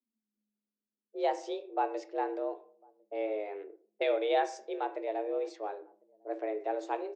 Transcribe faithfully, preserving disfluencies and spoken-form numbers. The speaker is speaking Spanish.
Y así van mezclando eh, teorías y material audiovisual referente a los aliens